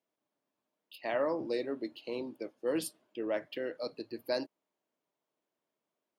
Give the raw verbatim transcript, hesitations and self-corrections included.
Carroll later became the first director of the Defence.